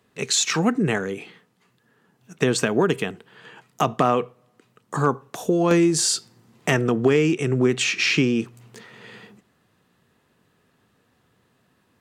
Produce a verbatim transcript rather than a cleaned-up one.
extraordinary, there's that word again, about her poise and the way in which she